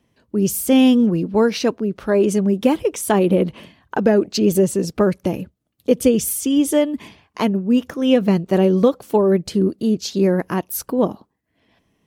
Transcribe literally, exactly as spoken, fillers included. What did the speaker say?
We sing, we worship, we praise, and we get excited about Jesus' birthday. It's a season and weekly event that I look forward to each year at school.